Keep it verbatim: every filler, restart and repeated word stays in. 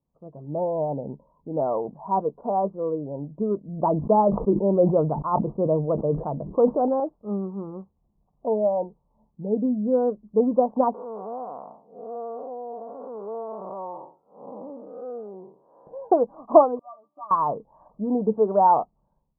like a man and, you know, have it casually and do like that's the image of the opposite of what they tried to push on us. Mm-hmm. And maybe you're, maybe that's not. On the other side, you need to figure out